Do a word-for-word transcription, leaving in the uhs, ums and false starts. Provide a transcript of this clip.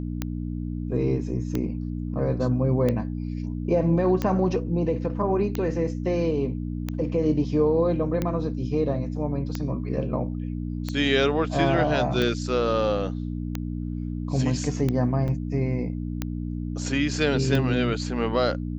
Sí, sí, sí, la verdad, muy buena. Y a mí me gusta mucho, mi director favorito es este, el que dirigió El hombre de manos de tijera, en este momento se me olvida el nombre. Sí, Edward Scissorhands Ah, es... ah, ¿cómo sí, es que s- se llama este? sí, se, se me, Eh, se me va.